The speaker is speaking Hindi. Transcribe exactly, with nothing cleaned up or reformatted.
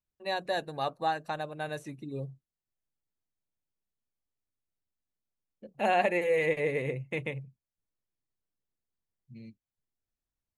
नहीं आता है, तुम आप खाना बनाना सीखी हो। अरे हम्म,